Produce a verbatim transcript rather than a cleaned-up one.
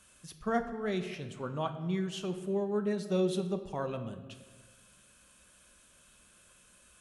His preparations were not near so forward as those of the Parliament.